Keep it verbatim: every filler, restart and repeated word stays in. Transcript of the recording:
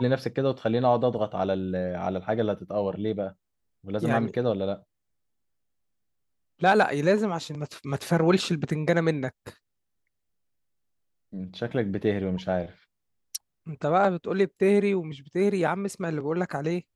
لنفسك كده وتخليني اقعد اضغط على ال- على الحاجه اللي هتتقور ليه بقى؟ ولازم اعمل يعني كده ولا لا؟ لا لا، لازم عشان ما تف- ما تفرولش البتنجانة منك. انت شكلك بتهري ومش عارف. انت بقى بتقولي بتهري ومش بتهري، يا عم اسمع اللي بقولك عليه.